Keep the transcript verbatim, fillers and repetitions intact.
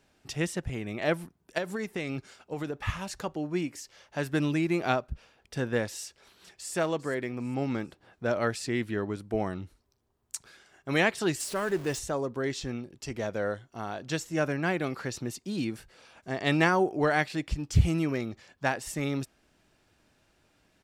anticipating. Every, everything over the past couple weeks has been leading up to this, celebrating the moment that our Savior was born. And we actually started this celebration together uh, just the other night on Christmas Eve. And now we're actually continuing that same